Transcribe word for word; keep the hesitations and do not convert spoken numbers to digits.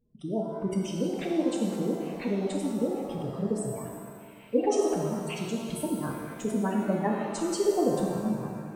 이어 도청 시에 카메라를 추진후 카메라 초상으로 벽에 걸어뒀습니다. 엘카 시제품은 사실 좀 비쌉니다. 조선과 한건당 천칠백 원 정도 합니다.